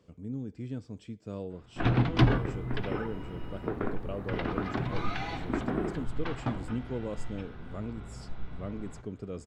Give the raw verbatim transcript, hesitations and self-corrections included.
Minulý týždeň som čítal článok, že teda neviem, že nakoľko je to pravda, ale viem, že v štrnástom storočí vzniklo vlastne v, Anglic, v anglickom teda